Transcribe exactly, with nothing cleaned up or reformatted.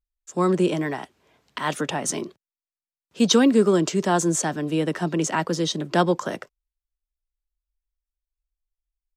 formed the internet, advertising. He joined Google in two thousand seven via the company's acquisition of DoubleClick,